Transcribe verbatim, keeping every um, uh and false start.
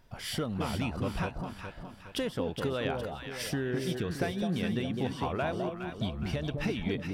圣玛丽河畔。这首歌呀，是一九三一年的一部好莱坞影片的配乐。